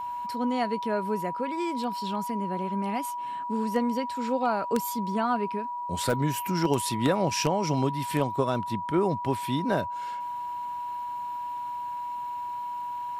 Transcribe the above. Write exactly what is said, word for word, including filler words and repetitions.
Tournez avec euh, vos acolytes, Jean-Philippe Janssen et Valérie Mérès. Vous vous amusez toujours euh, aussi bien avec eux? On s'amuse toujours aussi bien, on change, on modifie encore un petit peu, on peaufine.